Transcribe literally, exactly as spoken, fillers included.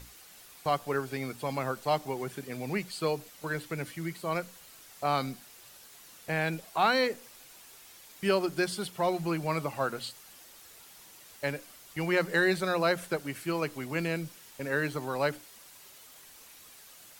talk about everything that's on my heart, talk about with it in one week. So we're going to spend a few weeks on it. Um, and I feel that this is probably one of the hardest. And you know, we have areas in our life that we feel like we win in, and areas of our life